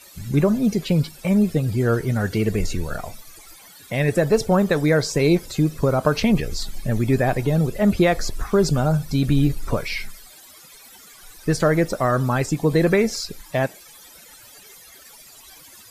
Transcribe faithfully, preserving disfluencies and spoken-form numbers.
We don't need to change anything here in our database U R L. And it's at this point that we are safe to put up our changes. And we do that again with npx prisma db push. This targets our MySQL database at